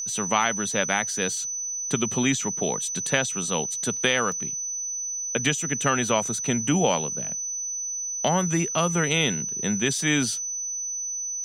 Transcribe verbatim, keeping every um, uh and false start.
survivors have access to the police reports, to test results, to therapy. A district attorney's office can do all of that. On the other end, and this is